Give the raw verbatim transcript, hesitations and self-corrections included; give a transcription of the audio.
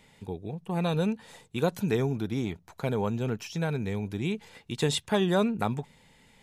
거고, 또 하나는 이 같은 내용들이 북한의 원전을 추진하는 내용들이 이천십팔 년 남북